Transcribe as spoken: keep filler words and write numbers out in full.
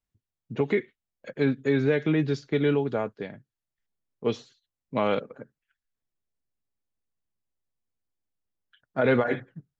जो कि exactly exactly जिसके लिए लोग जाते हैं उस अ, अरे भाई,